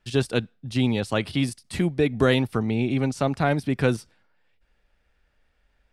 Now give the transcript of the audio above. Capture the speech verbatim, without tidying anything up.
is just a genius. Like, he's too big brain for me even sometimes, because